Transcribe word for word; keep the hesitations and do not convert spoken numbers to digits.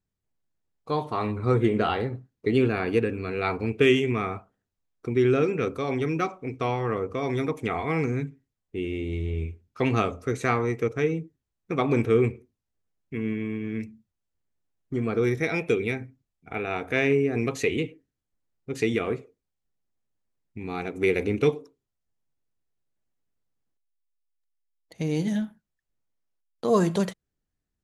có phần hơi hiện đại á. Kiểu như là gia đình mà làm công ty mà công ty lớn rồi có ông giám đốc ông to rồi có ông giám đốc nhỏ nữa thì không hợp hay sao thì tôi thấy nó vẫn bình thường. Ừm, nhưng mà tôi thấy ấn tượng nha, à, là cái anh bác sĩ bác sĩ giỏi mà đặc biệt là nghiêm túc. Thế nhá. Tôi tôi